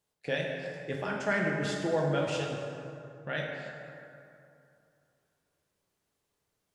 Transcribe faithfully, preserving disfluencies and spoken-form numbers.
Okay? If I'm trying to restore motion, right?